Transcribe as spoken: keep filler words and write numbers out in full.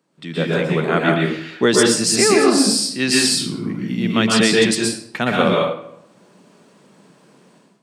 do that, do that thing, thing, what have you. you. Whereas, Whereas the sales is, is, you might say, just kind of a